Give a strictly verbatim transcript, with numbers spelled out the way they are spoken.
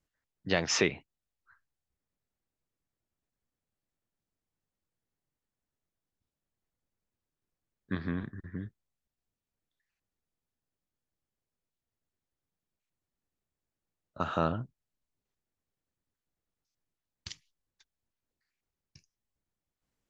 Yangtze. Ujú, ujú. Ajá.